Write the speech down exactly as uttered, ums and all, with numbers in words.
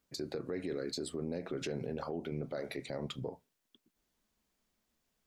that regulators were negligent in holding the bank accountable.